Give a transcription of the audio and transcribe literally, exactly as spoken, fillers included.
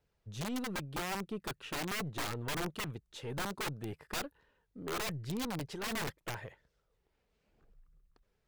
जीव विज्ञान की कक्षा में जानवरों के विच्छेदन को देखकर मेरा जी मिचलाने लगता है।